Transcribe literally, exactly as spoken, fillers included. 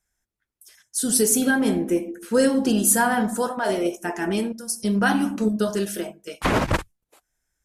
Sucesivamente, fue utilizada en forma de destacamentos en varios puntos del frente.